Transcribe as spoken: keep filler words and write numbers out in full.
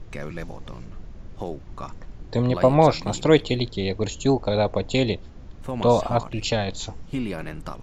käy levoton. Houkka. Ты мне поможешь, настрой телеки. Я грустил, когда по теле, то отключается. Hiljainen talo.